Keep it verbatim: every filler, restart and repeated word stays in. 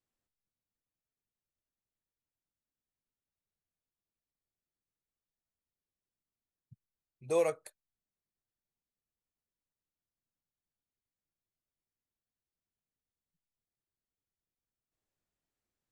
دورك.